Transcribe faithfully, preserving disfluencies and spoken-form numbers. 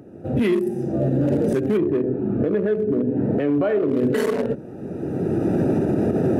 peace, security, and health, environment,